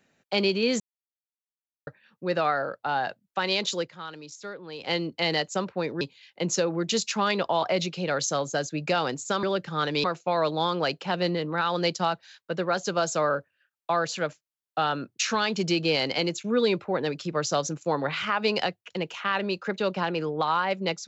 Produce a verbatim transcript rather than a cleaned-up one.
And it is with our uh, financial economy, certainly, and and at some point, re- and so we're just trying to all educate ourselves as we go. And some real economy are far along, like Kevin and Raul when they talk, but the rest of us are are sort of um, trying to dig in. And it's really important that we keep ourselves informed. We're having a, an academy, Crypto Academy live next